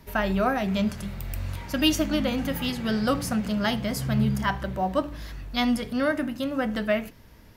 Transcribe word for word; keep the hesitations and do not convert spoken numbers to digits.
verify your identity. So basically the interface will look something like this when you tap the pop-up. And in order to begin with the verification